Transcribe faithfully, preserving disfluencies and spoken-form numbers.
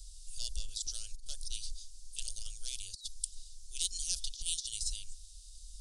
elbow is drawn correctly in a long radius. We didn't have to change anything.